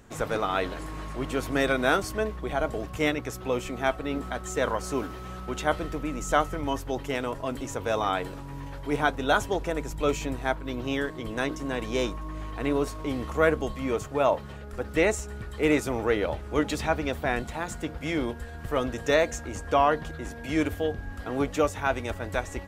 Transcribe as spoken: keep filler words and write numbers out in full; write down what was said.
Isabela Island. We just made an announcement. We had a volcanic explosion happening at Cerro Azul, which happened to be the southernmost volcano on Isabela Island. We had the last volcanic explosion happening here in nineteen ninety-eight, and it was an incredible view as well. But this, it is unreal. We're just having a fantastic view from the decks. It's dark, it's beautiful, and we're just having a fantastic